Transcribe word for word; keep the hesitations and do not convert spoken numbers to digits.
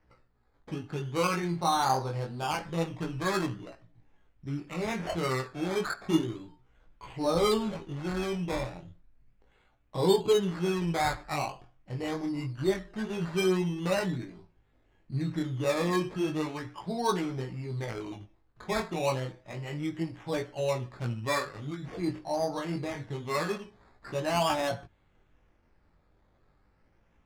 to converting files that have not been converted yet? The answer is to close Zoom down, open Zoom back up, and then when you get to the Zoom menu, you can go to the recording that you made, click on it, and then you can click on Convert. And you can see it's already been converted. So now I have